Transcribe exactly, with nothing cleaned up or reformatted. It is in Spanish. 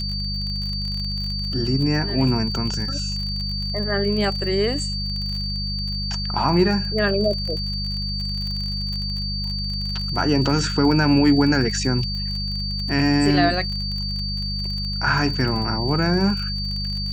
Línea uno, entonces. En la línea tres. Ah, mira. Y en la línea tres. Vaya, entonces fue una muy buena elección. Eh, sí, la verdad. Ay, pero ahora